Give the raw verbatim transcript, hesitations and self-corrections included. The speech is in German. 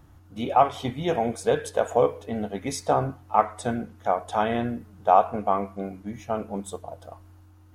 Die Archivierung selbst erfolgt in Registern, Akten, Karteien, Datenbanken, Büchern usw.